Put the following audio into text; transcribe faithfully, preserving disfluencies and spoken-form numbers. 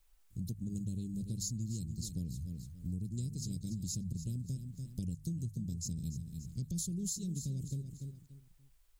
untuk mengendarai motor sendirian ke sekolah. Menurutnya, kecelakaan bisa berdampak pada tumbuh kembang sang anak. Apa solusi yang ditawarkan